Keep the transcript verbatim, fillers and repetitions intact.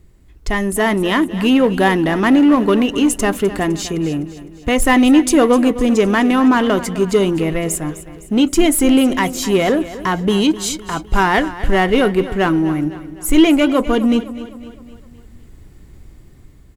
Tanzania gi Uganda maniluongo ni East African Shilling. Pesa ni nitiyogo gi pinje mane omaloch gi jo Ingereza. Nitie siling achiel, abich, apar, prariyo gi prang'wen. Silingego pod ni